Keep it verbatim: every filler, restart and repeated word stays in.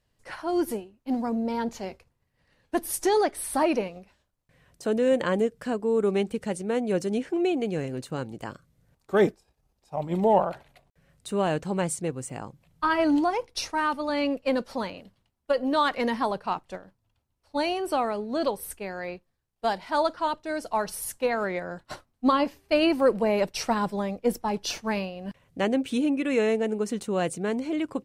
cozy and romantic, but still exciting. 저는 아늑하고 로맨틱하지만 여전히 흥미있는 여행을 좋아합니다. Great. Tell me more. 좋아요. 더 말씀해 보세요. I like traveling in a plane, but not in a helicopter. Planes are a little scary, but helicopters are scarier. My favorite way of traveling is by train. 나는 비행기로 여행하는 것을 좋아하지만 헬리콥터